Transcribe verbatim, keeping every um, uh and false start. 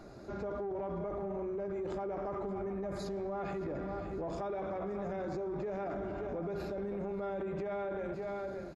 اتقوا ربكم الذي خلقكم من نفس واحدة وخلق منها زوجها وبث منهما رجالا